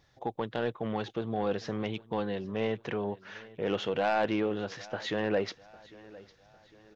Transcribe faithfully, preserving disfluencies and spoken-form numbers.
Co- Cuéntame cómo es pues moverse en México en el metro, eh, los horarios, las estaciones, la dis-